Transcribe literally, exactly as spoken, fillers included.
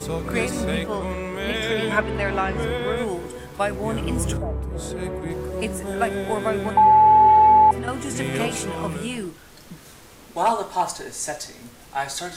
creating people literally having their lives ruled by one instrument. It's like, or by one. There's no justification of you. While the pasta is setting, I started